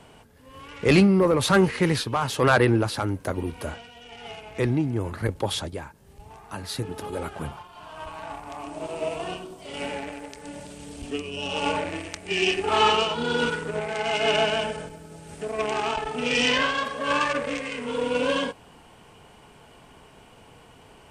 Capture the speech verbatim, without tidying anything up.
El himno de los ángeles va a sonar en la Santa Gruta. El niño reposa ya al centro de la cueva.